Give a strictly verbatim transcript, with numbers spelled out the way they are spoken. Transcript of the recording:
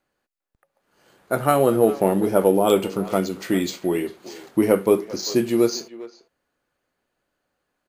At Highland Hill Farm, we have a lot of different kinds of trees for you. We have both deciduous